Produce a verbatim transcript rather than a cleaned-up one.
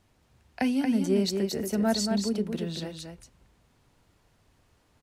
А я, а надеюсь, я надеюсь, что тетя Марш не будет брюзжать.